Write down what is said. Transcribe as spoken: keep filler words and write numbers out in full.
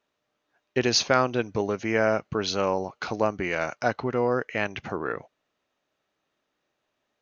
It is found in Bolivia, Brazil, Colombia, Ecuador and Peru.